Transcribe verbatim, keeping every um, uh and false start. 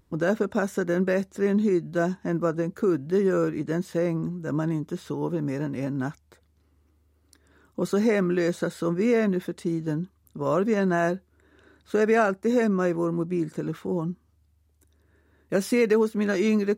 Och därför passar den bättre i en hydda än vad den kudde gör i den säng där man inte sover mer än en natt. Och så hemlösa som vi är nu för tiden, var vi än är, så är vi alltid hemma i vår mobiltelefon. Jag ser det hos mina yngre